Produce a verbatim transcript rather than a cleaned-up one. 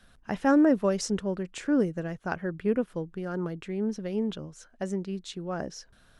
I found my voice and told her truly that I thought her beautiful beyond my dreams of angels, as indeed she was.